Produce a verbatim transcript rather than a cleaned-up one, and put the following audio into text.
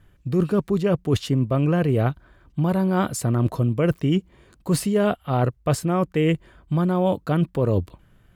ᱫᱩᱨᱜᱟᱹᱯᱩᱡᱟᱹ ᱯᱩᱪᱷᱤᱢ ᱵᱟᱝᱞᱟ ᱨᱮᱭᱟᱜ ᱢᱟᱨᱟᱝᱼᱟᱜ, ᱥᱟᱱᱟᱢ ᱠᱷᱚᱱ ᱵᱟᱹᱲᱛᱤ ᱠᱩᱥᱤᱭᱟᱜ ᱟᱨ ᱯᱟᱥᱱᱟᱣ ᱛᱮ ᱢᱟᱱᱟᱣᱚᱜ ᱠᱟᱱ ᱯᱚᱨᱚᱵᱽ ᱾